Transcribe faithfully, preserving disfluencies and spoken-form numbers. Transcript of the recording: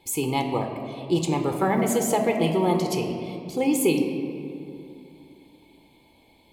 See Network. Each member firm is a separate legal entity. Please see